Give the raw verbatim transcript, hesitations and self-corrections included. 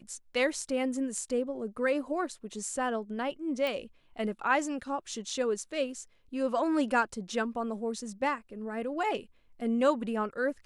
there stands in the stable a grey horse which is saddled night and day, and if Eisenkopf should show his face, you have only got to jump on the horse's back and ride away, and nobody on earth